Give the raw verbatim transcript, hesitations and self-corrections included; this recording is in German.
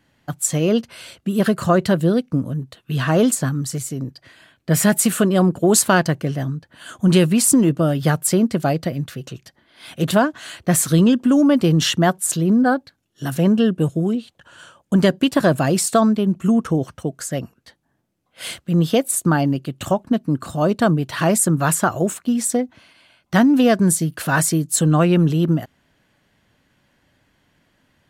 erzählt, wie ihre Kräuter wirken und wie heilsam sie sind. Das hat sie von ihrem Großvater gelernt und ihr Wissen über Jahrzehnte weiterentwickelt. Etwa, dass Ringelblume den Schmerz lindert, Lavendel beruhigt und der bittere Weißdorn den Bluthochdruck senkt. Wenn ich jetzt meine getrockneten Kräuter mit heißem Wasser aufgieße, dann werden sie quasi zu neuem Leben.